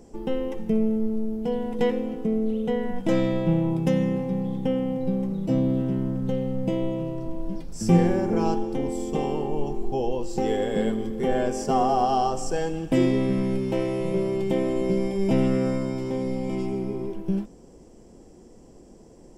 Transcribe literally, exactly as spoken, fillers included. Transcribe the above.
Cierra tus ojos y empieza a sentir